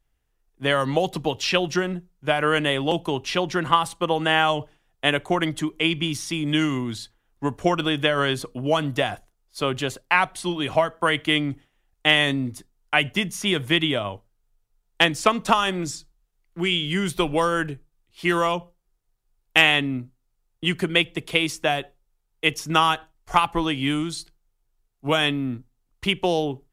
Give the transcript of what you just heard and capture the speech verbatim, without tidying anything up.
There are multiple children that are in a local children's hospital now. And according to A B C News, reportedly there is one death. So just absolutely heartbreaking. And I did see a video. And sometimes we use the word hero, and you could make the case that it's not properly used when people